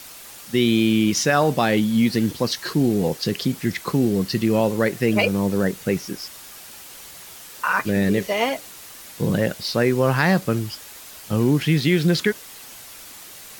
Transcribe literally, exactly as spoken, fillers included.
the cell by using plus cool to keep your cool and to do all the right things okay. in all the right places. I can and do if, that. Let's see what happens. Oh, she's using a scoop.